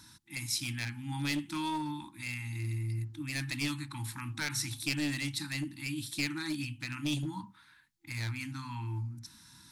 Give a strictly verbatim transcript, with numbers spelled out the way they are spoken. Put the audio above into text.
eh, si en algún momento eh, hubieran tenido que confrontarse izquierda y derecha, de, eh, izquierda y peronismo, eh, habiendo